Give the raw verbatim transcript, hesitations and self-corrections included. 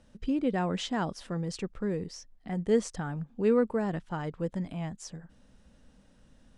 repeated our shouts for Mister Preuss, and this time we were gratified with an answer.